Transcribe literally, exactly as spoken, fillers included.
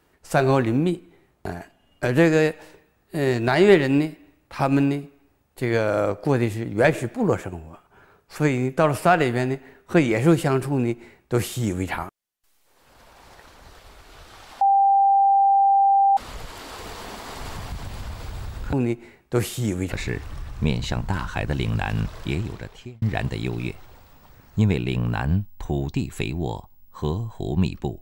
三口林密，哎，而这个呃南越人呢，他们呢这个过的是原始部落生活，所以到了山里边呢，和野兽相处呢都习以为常。呢都习以为常。是面向大海的岭南也有着天然的优越，因为岭南土地肥沃，河湖密布，